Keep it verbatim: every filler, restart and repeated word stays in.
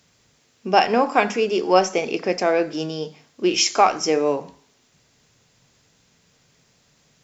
but no country did worse than Equatorial Guinea which scored zero